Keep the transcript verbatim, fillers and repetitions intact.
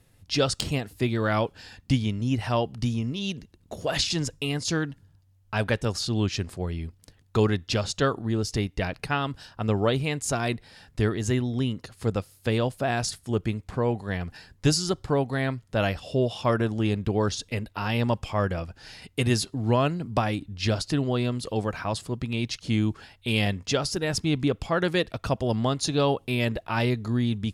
just can't figure out, do you need help? Do you need questions answered? I've got the solution for you. Go to just start real estate dot com. On the right-hand side, there is a link for the Fail Fast Flipping Program. This is a program that I wholeheartedly endorse and I am a part of. It is run by Justin Williams over at House Flipping H Q, and Justin asked me to be a part of it a couple of months ago, and I agreed because